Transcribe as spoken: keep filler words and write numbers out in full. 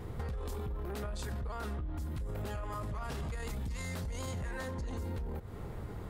When I should gone, you're my body, yeah, you give me energy.